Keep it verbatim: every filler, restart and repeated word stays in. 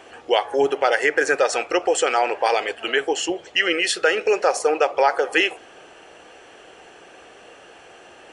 o acordo para representação proporcional no Parlamento do Mercosul e o início da implantação da placa veicular